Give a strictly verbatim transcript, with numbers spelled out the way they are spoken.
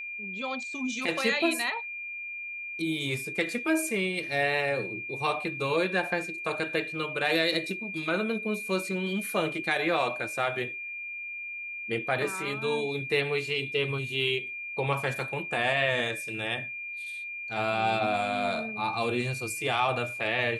De onde surgiu É foi tipo aí, né? assim. Isso, que é tipo assim, é, o o rock doido, a festa que toca Tecnobrega, é, é tipo mais ou menos como se fosse um, um funk carioca, sabe? Bem Ah, parecido em termos de, em termos de como a festa acontece, né? A, hum. a, a origem social da festa.